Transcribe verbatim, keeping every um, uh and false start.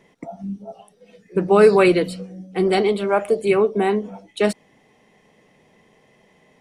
The boy waited, and then interrupted the old man just